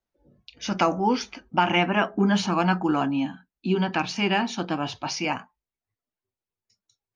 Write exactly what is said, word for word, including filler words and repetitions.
Sota August va rebre una segona colònia, i una tercera sota Vespasià.